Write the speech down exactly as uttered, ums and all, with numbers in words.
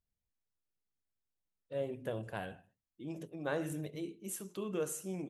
É, então, cara. Ent- Mas e- isso tudo, assim,